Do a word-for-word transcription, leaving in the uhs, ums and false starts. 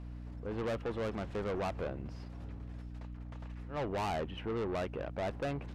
Laser rifles are like my favorite weapons. I don't know why, I just really like it, but I think